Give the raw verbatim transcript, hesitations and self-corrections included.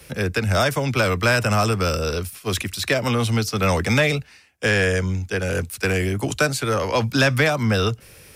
øh, den her iPhone, bla bla bla, den har aldrig været fået skiftet skærm eller noget som helst, så den er original, øh, den, er, den er god stand til det, og, og lad være med